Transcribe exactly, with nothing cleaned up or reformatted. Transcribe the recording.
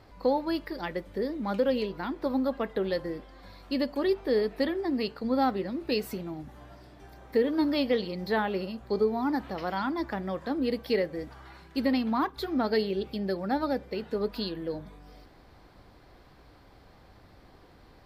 கோவைக்கு அடுத்து மதுரையில்தான் துவங்கப்பட்டுள்ளது. இது குறித்து திருநங்கை குமுதாவிடம் பேசினோம். திருநங்கைகள் என்றாலே பொதுவான தவறான கண்ணோட்டம் இருக்கிறது. இதனை மாற்றும் வகையில் இந்த உணவகத்தை துவக்கியுள்ளோம்.